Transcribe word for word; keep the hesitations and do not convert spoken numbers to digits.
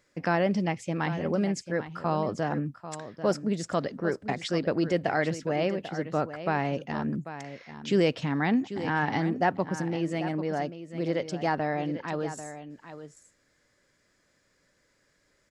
I got into NXIVM. I had a women's group called, um, called, well, we just called it group actually, but we did The Artist Way, which was a book by um, Julia Cameron. Uh, and that book was amazing. And we like, we did it together and I was,